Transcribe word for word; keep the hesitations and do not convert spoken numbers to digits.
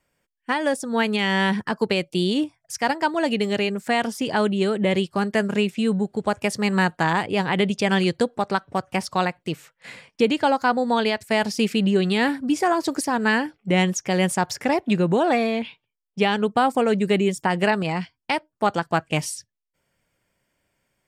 Halo semuanya, aku Peti. Sekarang kamu lagi dengerin versi audio dari konten review buku podcast Main Mata yang ada di channel YouTube Potluck Podcast Kolektif. Jadi kalau kamu mau lihat versi videonya, bisa langsung ke sana dan sekalian subscribe juga boleh. Jangan lupa follow juga di Instagram ya, at potluck podcast.